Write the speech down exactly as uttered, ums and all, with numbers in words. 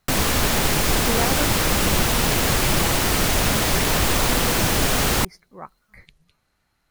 Rock.